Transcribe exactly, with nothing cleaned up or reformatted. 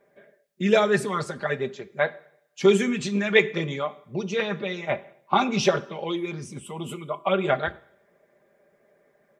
ilavesi varsa kaydedecekler. Çözüm için ne bekleniyor? Bu C H P'ye hangi şartla oy verirsin sorusunu da arayarak